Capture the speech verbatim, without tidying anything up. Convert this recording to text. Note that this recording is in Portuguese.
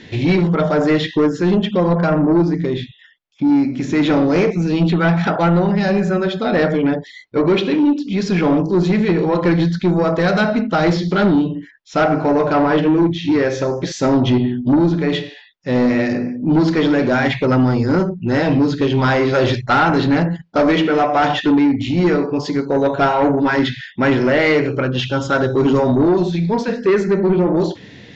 vivo para fazer as coisas. Se a gente colocar músicas que, que sejam lentas, a gente vai acabar não realizando as tarefas, né? Eu gostei muito disso, João. Inclusive, eu acredito que vou até adaptar isso para mim, sabe? Colocar mais no meu dia essa opção de músicas, é, músicas legais pela manhã, né? Músicas mais agitadas, né? Talvez pela parte do meio-dia eu consiga colocar algo mais, mais leve para descansar depois do almoço, e com certeza depois do almoço